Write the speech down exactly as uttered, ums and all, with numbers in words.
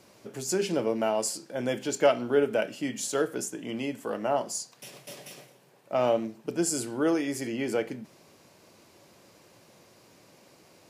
the precision of a mouse, and they've just gotten rid of that huge surface that you need for a mouse. Um, but this is really easy to use. I could